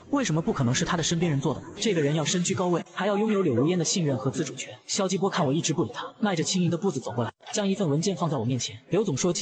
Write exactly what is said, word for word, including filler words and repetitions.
为什么不可能是他的身边人做的呢？这个人要身居高位，还要拥有柳如烟的信任和自主权。肖继波看我一直不理他，迈着轻盈的步子走过来，将一份文件放在我面前。刘总说